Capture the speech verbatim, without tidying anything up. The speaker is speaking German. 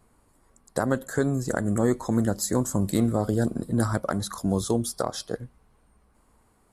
Damit können sie eine neue Kombination von Genvarianten innerhalb eines Chromosoms darstellen.